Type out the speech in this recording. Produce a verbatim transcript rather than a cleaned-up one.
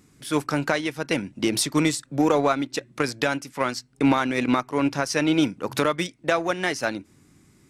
suuf kan kaayyeffate deemsi kunis bu'uura waamicha pirezidaantii France Emmanuel Macron taasisaniin Doctor Abiy daawwannaa isaanii